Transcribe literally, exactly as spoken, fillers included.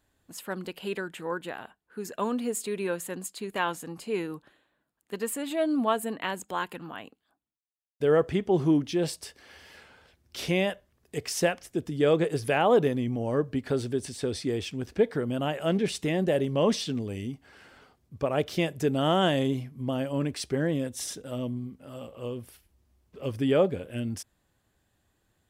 is from Decatur, Georgia, who's owned his studio since two thousand two, the decision wasn't as black and white. There are people who just can't accept that the yoga is valid anymore because of its association with Bikram. And I understand that emotionally, but I can't deny my own experience um, uh, of, of the yoga. And